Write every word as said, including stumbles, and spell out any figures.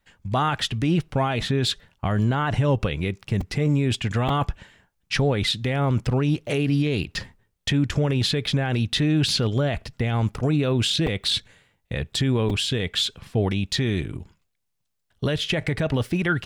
Boxed beef prices are not helping. It continues to drop. Choice down three eighty-eight, two twenty-six ninety-two. Select down three oh six at two oh six forty-two. Let's check a couple of feeder